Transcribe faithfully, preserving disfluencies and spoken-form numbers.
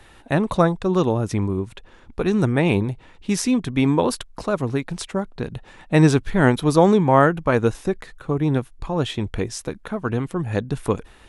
and clanked a little as he moved, but in the main he seemed to be most cleverly constructed, and his appearance was only marred by the thick coating of polishing paste that covered him from head to foot.